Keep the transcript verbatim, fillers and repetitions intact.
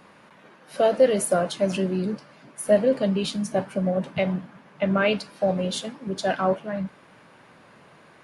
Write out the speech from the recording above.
Further research has revealed several conditions that promote amide formation, which are outlined.